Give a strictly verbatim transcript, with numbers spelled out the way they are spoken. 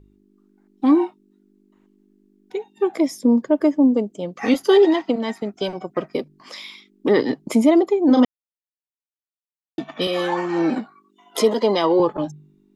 Mm, sí, creo que es un, creo que es un buen tiempo. Yo estoy en el gimnasio en tiempo porque, eh, sinceramente, no me, eh, siento que me aburro.